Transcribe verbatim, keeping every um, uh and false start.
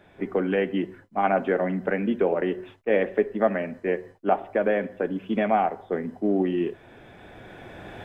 i colleghi manager o imprenditori, che effettivamente la scadenza di fine marzo in cui